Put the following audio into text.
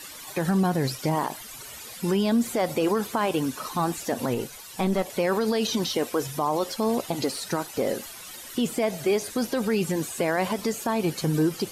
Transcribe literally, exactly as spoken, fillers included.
After her mother's death, Liam said they were fighting constantly and that their relationship was volatile and destructive. He said this was the reason Sarah had decided to move to